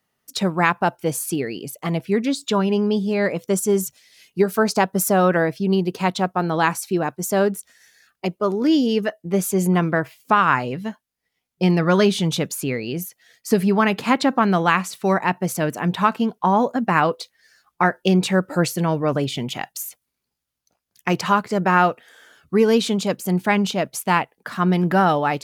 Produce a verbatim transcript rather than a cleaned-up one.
to wrap up this series. And if you're just joining me here, if this is your first episode, or if you need to catch up on the last few episodes, I believe this is number five in the relationship series. So if you want to catch up on the last four episodes, I'm talking all about our interpersonal relationships. I talked about relationships and friendships that come and go. I